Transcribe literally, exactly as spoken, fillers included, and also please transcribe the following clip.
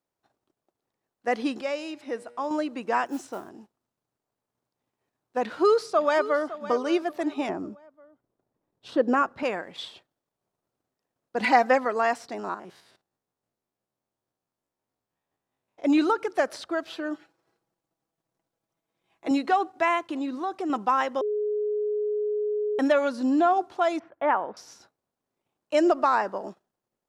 that he gave his only begotten Son, that whosoever, whosoever believeth in him should not perish, but have everlasting life. And you look at that scripture, and you go back and you look in the Bible, and there was no place else in the Bible